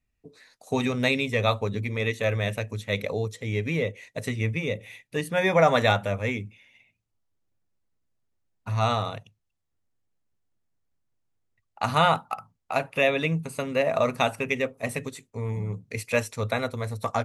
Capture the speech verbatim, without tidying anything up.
खोजो, नई नई जगह खोजो कि मेरे शहर में ऐसा कुछ है क्या, ओ अच्छा ये भी है, अच्छा ये भी है। तो इसमें भी बड़ा मजा आता है भाई। हाँ हाँ, ट्रैवलिंग पसंद है, और खास करके जब ऐसे कुछ स्ट्रेस्ड होता है ना, तो मैं सोचता हूँ